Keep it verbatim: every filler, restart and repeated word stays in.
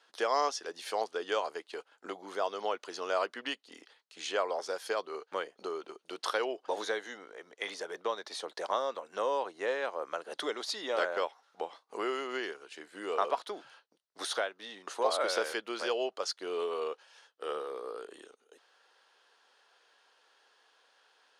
terrain. C'est la différence d'ailleurs avec le gouvernement et le président de la République qui, qui gèrent leurs affaires de, oui. de, de, de très haut. Bon, vous avez vu, Elisabeth Borne était sur le terrain, dans le Nord, hier, malgré tout, elle aussi. Hein. D'accord. Bon. Oui, oui, oui, j'ai vu... Euh, Un partout. Vous serez Albi une fois. Je pense que ça euh, fait deux zéro ouais. parce que... Euh,